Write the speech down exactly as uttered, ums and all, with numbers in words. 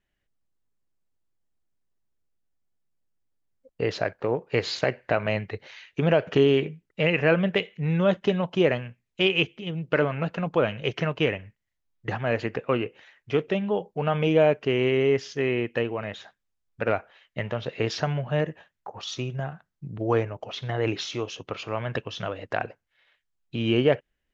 Exacto, exactamente. Y mira que eh, realmente no es que no quieran, eh, es que- perdón, no es que no puedan, es que no quieren. Déjame decirte, oye, yo tengo una amiga que es eh, taiwanesa, ¿verdad? Entonces, esa mujer cocina bueno, cocina delicioso, pero solamente cocina vegetales. Y ella